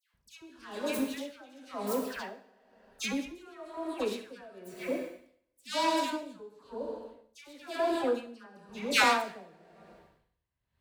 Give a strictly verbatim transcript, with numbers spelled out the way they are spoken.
ভালো বিশ্লেষণী সংস্থায় বিভিন্ন রকম পরিষেবা রয়েছে যা একজন দক্ষ পেশাদার কর্মীর মাধ্যমে পাওয়া যায়।